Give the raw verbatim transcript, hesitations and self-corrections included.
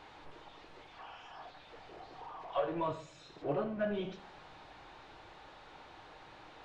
あります。オランダに行き